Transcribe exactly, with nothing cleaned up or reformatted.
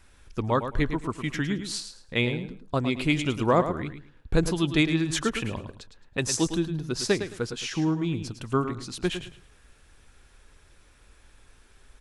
the marked paper for future use, and, on the occasion of the robbery, penciled a dated inscription on it, and slipped it into the safe as a sure means of diverting suspicion.